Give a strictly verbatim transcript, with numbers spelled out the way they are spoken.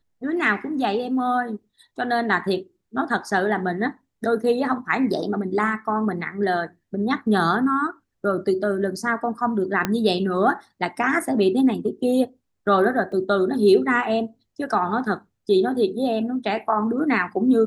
đứa nào cũng vậy em ơi. Cho nên là thiệt, nó thật sự là mình á, đôi khi không phải vậy mà mình la con mình nặng lời, mình nhắc nhở nó, rồi từ từ lần sau con không được làm như vậy nữa, là cá sẽ bị thế này thế kia, rồi đó rồi từ từ nó hiểu ra em. Chứ còn nói thật, chị nói thiệt với em, nó trẻ con đứa nào cũng như